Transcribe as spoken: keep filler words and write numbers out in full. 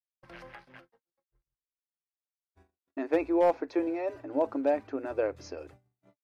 And thank you all for tuning in, and welcome back to another episode.